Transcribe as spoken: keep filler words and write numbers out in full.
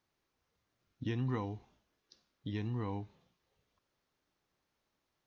银柔，银柔